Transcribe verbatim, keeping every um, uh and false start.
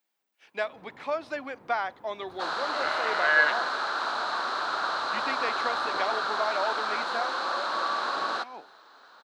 Now, because they went back on their word, what does that say about their heart? Do you think they trust that God will provide all their needs now?